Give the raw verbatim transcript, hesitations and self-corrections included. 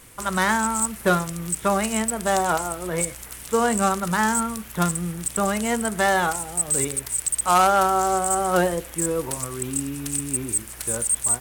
On the mountain, sowing in the valley, going on the mountain, sowing in the valley. Ah, at your reach the